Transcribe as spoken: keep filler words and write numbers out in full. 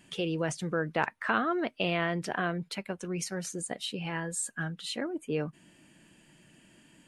katie westenberg dot com and um, check out the resources that she has um, to share with you.